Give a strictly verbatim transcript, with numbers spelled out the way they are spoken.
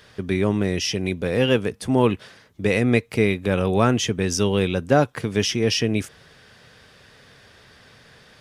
ביום שני בערב, אתמול בעמק גלוואן שבאזור לדק, ושיש נפגעים.